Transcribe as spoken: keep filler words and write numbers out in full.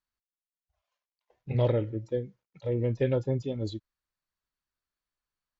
No, realmente, realmente no te entiendo. Si,